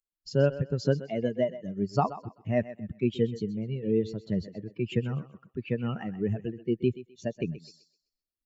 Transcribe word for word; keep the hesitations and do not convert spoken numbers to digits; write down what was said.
Sir Peterson added that the result could have implications in many areas such as educational, occupational, and rehabilitative settings.